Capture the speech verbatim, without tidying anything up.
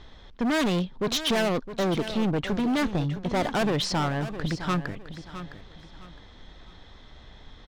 The money which Gerald owed at Cambridge would be nothing if that other sorrow could be conquered.